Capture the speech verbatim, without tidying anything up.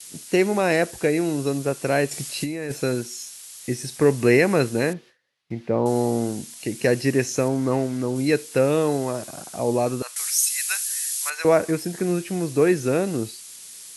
Teve uma época aí, uns anos atrás, que tinha essas, esses problemas, né? Então, que, que a direção não, não ia tão a- ao lado da torcida. Mas eu, a- eu sinto que nos últimos dois anos